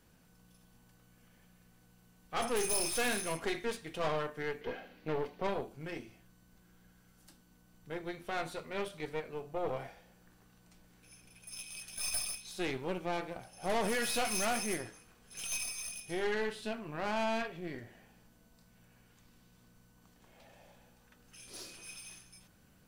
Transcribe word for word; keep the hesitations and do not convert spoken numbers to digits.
I believe old Santa's going to keep his guitar up here at the North Pole, me. Maybe we can find something else to give that little boy. Let's see, what have I got? Oh, here's something right here. Here's something right here.